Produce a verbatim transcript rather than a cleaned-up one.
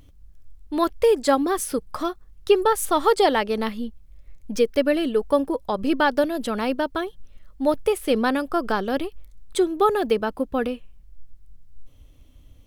ମୋତେ ଜମା ସୁଖ କିମ୍ବା ସହଜ ଲାଗେ ନାହିଁ, ଯେତେବେଳେ ଲୋକଙ୍କୁ ଅଭିବାଦନ ଜଣାଇବା ପାଇଁ ମୋତେ ସେମାନଙ୍କ ଗାଲରେ ଚୁମ୍ବନ ଦେବାକୁ ପଡ଼େ।